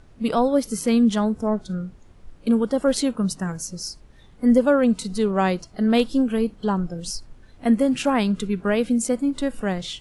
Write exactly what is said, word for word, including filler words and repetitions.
Be always the same John Thornton, in whatever circumstances, endeavouring to do right and making great blunders, and then trying to be brave in setting to afresh